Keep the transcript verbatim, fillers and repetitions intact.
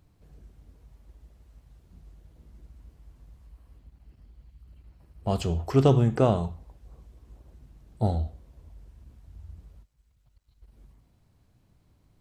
맞아. 그러다 보니까, 어,